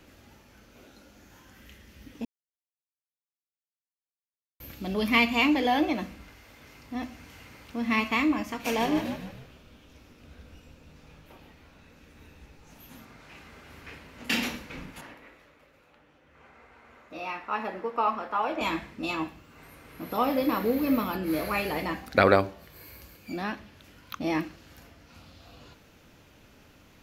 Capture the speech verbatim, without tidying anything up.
Mình nuôi hai tháng tới lớn vậy nè. Đó. Nuôi hai tháng mà sóc tới lớn đó. Nè, coi hình của con hồi tối nè, mèo. Hồi tối đến nào bú cái màn hình để quay lại nè. Đâu đâu. Đó. Nè.